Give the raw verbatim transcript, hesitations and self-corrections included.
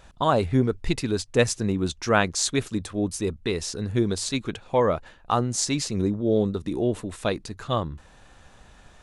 I, whom a pitiless destiny was dragged swiftly towards the abyss, and whom a secret horror unceasingly warned of the awful fate to come.